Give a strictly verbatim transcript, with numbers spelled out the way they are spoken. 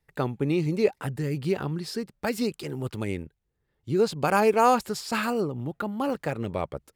Company ہٕنٛد ادائیگی عملہ سۭتۍ پزی كِنہِ مطمعن ۔ یہ ٲس براہ راست سہل مکمل کرنہٕ باپت ۔